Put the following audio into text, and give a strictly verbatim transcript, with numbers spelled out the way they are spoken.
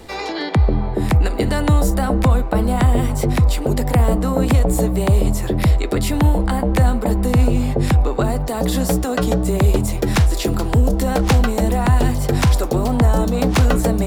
Нам не дано с тобой понять, чему так радуется ветер, и почему от доброты бывают так жестоки дети. Зачем кому-то умирать, чтобы он нами был заметен?